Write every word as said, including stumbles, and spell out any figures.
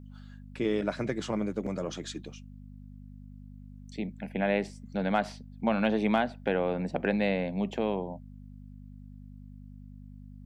que la gente que solamente te cuenta los éxitos. Sí, al final es donde más, bueno, no sé si más, pero donde se aprende mucho